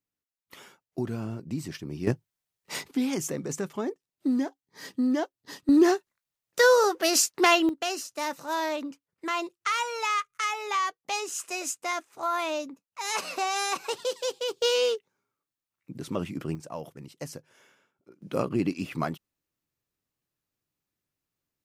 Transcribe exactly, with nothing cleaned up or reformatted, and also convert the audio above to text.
Oder diese Stimme hier. Wer ist dein bester Freund? Na, na, na? Du bist mein bester Freund. Mein aller, allerbestester Freund. Das mache ich übrigens auch, wenn ich esse. Da rede ich manchmal.